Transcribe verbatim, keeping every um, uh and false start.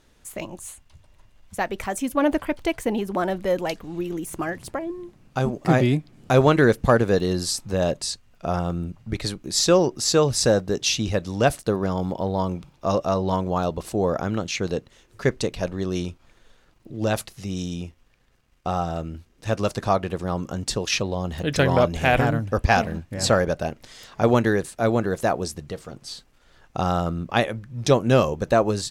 things. Is that because he's one of the cryptics and he's one of the like really smart Spren? I, Could I, be. I wonder if part of it is that um, because Syl Syl said that she had left the realm a long a, a long while before. I'm not sure that Cryptic had really left the um, had left the cognitive realm until Shallan had Are you drawn talking about pattern or pattern. Yeah. Sorry about that. I wonder if I wonder if that was the difference. Um, I don't know, but that was